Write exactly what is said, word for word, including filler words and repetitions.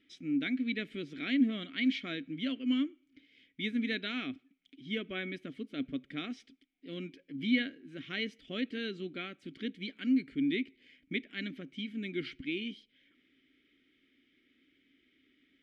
Danke wieder fürs Reinhören, Einschalten, wie auch immer. Wir sind wieder da, hier beim Mister Futsal Podcast. Und wir heißt heute sogar zu dritt, wie angekündigt, mit einem vertiefenden Gespräch